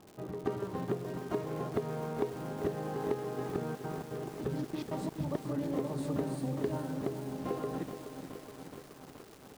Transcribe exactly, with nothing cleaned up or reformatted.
Je pense qu'on va coller les morceaux de son gars.